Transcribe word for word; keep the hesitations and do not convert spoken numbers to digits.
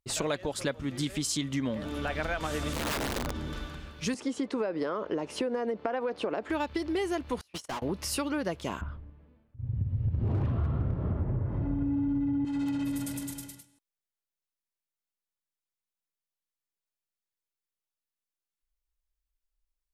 sur la course la plus difficile du monde. Jusqu'ici tout va bien, l'Acciona n'est pas la voiture la plus rapide, mais elle poursuit sa route sur le Dakar.